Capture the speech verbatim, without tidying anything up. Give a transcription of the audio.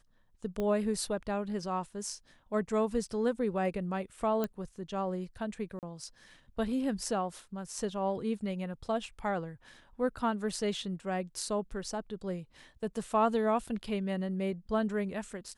The boy who swept out his office or drove his delivery wagon might frolic with the jolly country girls, but he himself must sit all evening in a plush parlor where conversation dragged so perceptibly that the father often came in and made blundering efforts